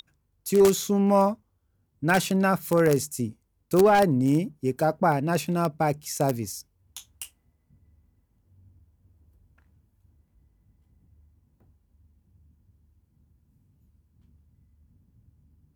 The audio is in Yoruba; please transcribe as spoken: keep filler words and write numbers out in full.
tí ó súnmọ́ National Forest tó wà ní ìkápá National Park Service.